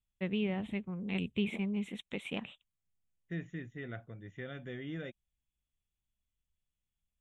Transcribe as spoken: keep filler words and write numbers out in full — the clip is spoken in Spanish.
de vida, según él dicen, es especial. Sí, sí, sí, las condiciones de vida